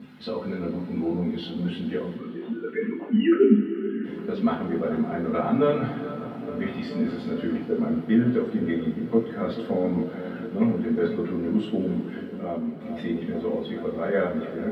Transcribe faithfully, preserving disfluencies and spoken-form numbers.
Ist auch in einer guten Wohnung ist, müssen die auch renovieren. Das machen wir bei dem einen oder anderen. Am wichtigsten ist es natürlich, wenn man ein Bild auf den gängigen Podcast-Formen, ne, und den Best Local Newsroom, ähm, ich sehe nicht mehr so aus wie vor drei Jahren. Ich bin